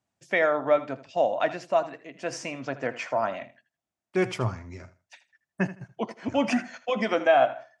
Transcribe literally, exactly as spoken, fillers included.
fair rug to pull. I just thought that it just seems like they're trying. They're trying, yeah. we'll, we'll, we'll give them that.